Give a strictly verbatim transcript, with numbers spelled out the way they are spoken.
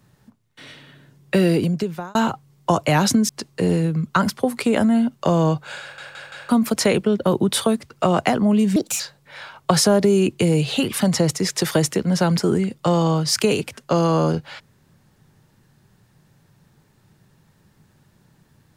Øh, jamen, det var og er sådan øh, angstprovokerende og komfortabelt og utrygt og alt muligt vildt. Og så er det øh, helt fantastisk tilfredsstillende samtidig, og skægt, og